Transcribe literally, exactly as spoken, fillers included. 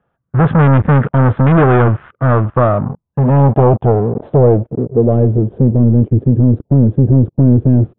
this made me think almost immediately of, of um, an anecdote or story of the lives of Saint Bonaventure, Saint Thomas Aquinas. Saint Thomas Aquinas asked